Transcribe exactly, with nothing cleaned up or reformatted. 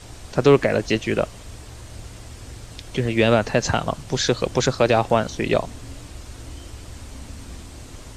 它都是改了结局的，就是原版太惨了，不适合不是合家欢，所以要。